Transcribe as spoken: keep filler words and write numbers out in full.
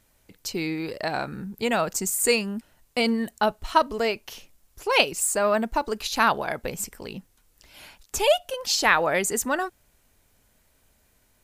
to, um, you know, to sing in a public place. So in a public shower, basically. Taking showers is one of